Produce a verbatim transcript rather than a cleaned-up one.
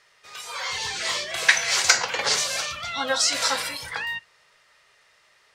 Oh, merci, Trafic.